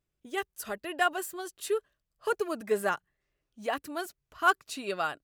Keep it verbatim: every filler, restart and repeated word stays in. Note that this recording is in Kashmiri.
یتھ ژھۄٹہٕ ڈبس منٛز چھ ہوٚتمت غذا یتھ منٛز پھکھ چھ یوان۔